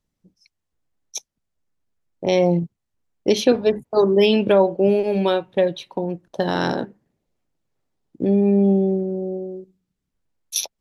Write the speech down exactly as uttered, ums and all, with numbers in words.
É, deixa eu ver se eu lembro alguma para eu te contar. Hum,